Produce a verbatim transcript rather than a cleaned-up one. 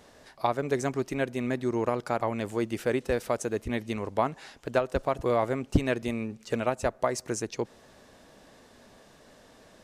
Avem, de exemplu, tineri din mediul rural care au nevoi diferite față de tineri din urban. Pe de altă parte, avem tineri din generația paisprezece